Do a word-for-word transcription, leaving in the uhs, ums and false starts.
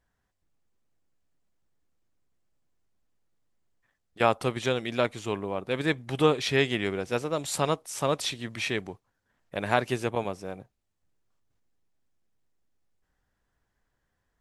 Ya tabii canım, illaki zorluğu vardı. Ya bir de bu da şeye geliyor biraz. Ya zaten bu sanat sanat işi gibi bir şey bu. Yani herkes yapamaz yani.